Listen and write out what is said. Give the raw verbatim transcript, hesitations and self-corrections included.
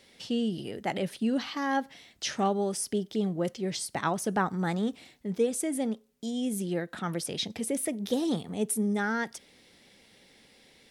you that if you have trouble speaking with your spouse about money, this is an easier conversation because it's a game. It's not